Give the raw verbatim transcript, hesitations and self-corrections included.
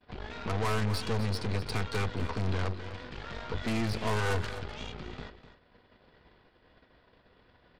My wiring still needs to get tacked up and cleaned up, but these are